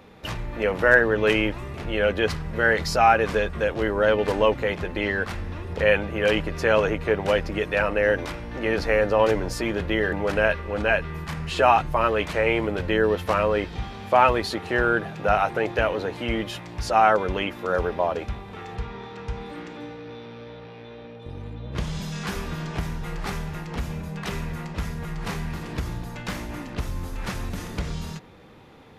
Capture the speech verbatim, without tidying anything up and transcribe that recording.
You know, very relieved, you know, just very excited that, that we were able to locate the deer. And, you know, you could tell that he couldn't wait to get down there and get his hands on him and see the deer. And when that, when that shot finally came and the deer was finally, finally secured, that, I think that was a huge sigh of relief for everybody.